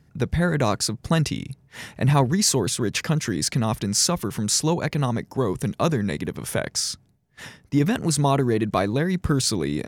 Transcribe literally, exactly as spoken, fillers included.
the paradox of plenty, and how resource-rich countries can often suffer from slow economic growth and other negative effects. The event was moderated by Larry Persily